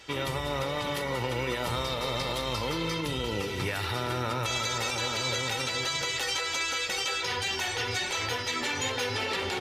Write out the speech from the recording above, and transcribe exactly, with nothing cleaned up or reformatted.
यहाँ हूँ यहाँ हूँ यहाँ।